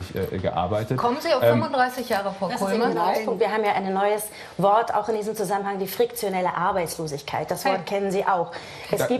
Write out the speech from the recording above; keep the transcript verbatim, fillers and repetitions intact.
gearbeitet. Kommen Sie auf fünfunddreißig ähm, Jahre, Frau Kullmann? Wir haben ja ein neues Wort auch in diesem Zusammenhang, die friktionelle Arbeitslosigkeit. Das Wort hey. kennen Sie auch. Es gibt